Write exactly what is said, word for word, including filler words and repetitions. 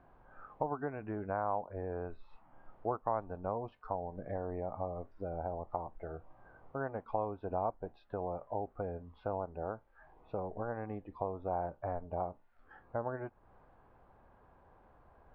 What we're going to do now is work on the nose cone area of the helicopter. We're going to close it up. It's still an open cylinder, so we're going to need to close that end up. And we're going to